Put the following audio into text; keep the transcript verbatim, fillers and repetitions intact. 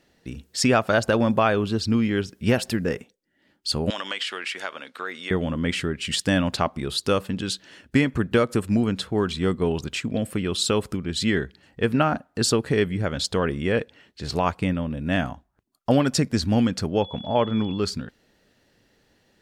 See how fast that went by? It was just New Year's yesterday. So I want to make sure that you're having a great year. I want to make sure that you stand on top of your stuff and just being productive, moving towards your goals that you want for yourself through this year. If not, it's okay if you haven't started yet. Just lock in on it now. I want to take this moment to welcome all the new listeners.